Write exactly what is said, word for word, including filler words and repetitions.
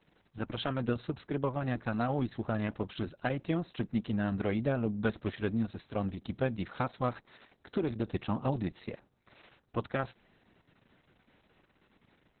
Zapraszamy do subskrybowania kanału i słuchania poprzez iTunes, czytniki na Androida lub bezpośrednio ze stron Wikipedii w hasłach, których dotyczą audycje. Podcast